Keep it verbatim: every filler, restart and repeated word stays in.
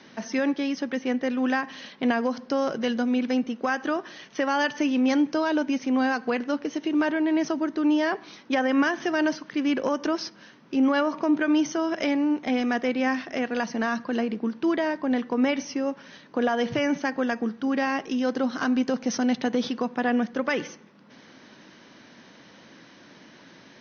que hizo el presidente Lula en agosto del dos mil veinticuatro, se va a dar seguimiento a los diecinueve acuerdos que se firmaron en esa oportunidad y además se van a suscribir otros y nuevos compromisos en eh, materias eh, relacionadas con la agricultura, con el comercio, con la defensa, con la cultura y otros ámbitos que son estratégicos para nuestro país.